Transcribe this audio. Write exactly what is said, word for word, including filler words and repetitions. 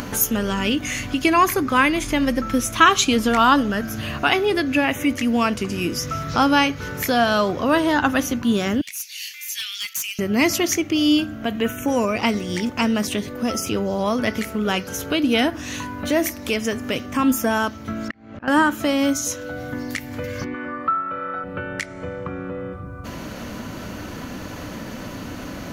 malai. You can also garnish them with the pistachios or almonds or any of the dry fruits you want to use. Alright, so over here our recipe ends. So let's see the next recipe. But before I leave, I must request you all that if you like this video, just give it a big thumbs up. Allah Hafiz.